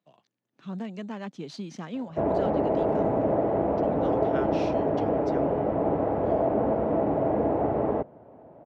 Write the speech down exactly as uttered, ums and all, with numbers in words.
好，那你跟大家解释一下，因为我还不知道这个地方。钟楼它是长江